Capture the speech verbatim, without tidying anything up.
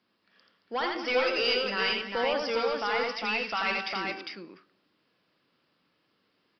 one zero eight nine four zero five three five two.